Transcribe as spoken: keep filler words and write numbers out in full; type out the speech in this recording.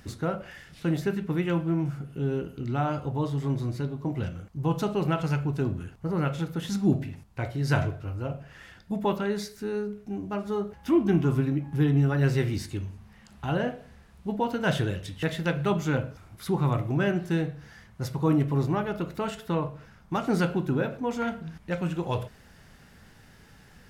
To niestety powiedziałbym y, dla obozu rządzącego komplement. Bo co to oznacza zakłute łby? No to znaczy, że ktoś jest głupi. Taki jest zarzut, prawda? Głupota jest y, bardzo trudnym do wyeliminowania zjawiskiem, ale głupotę da się leczyć. Jak się tak dobrze wsłucha w argumenty, na spokojnie porozmawia, to ktoś, kto ma ten zakłuty łeb, może jakoś go odkryć.